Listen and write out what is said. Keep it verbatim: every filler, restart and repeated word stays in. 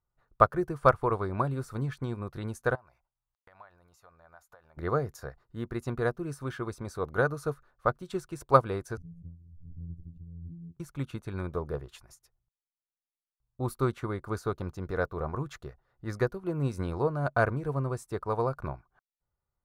покрыты фарфоровой эмалью с внешней и внутренней стороны. Эмаль, нанесенная на сталь, нагревается и при температуре свыше восьмисот градусов фактически сплавляется в исключительную долговечность. Устойчивые к высоким температурам ручки изготовлены из нейлона, армированного стекловолокном.